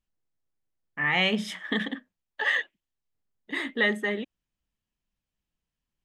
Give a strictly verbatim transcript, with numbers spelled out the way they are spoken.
عاش. لأ سهلين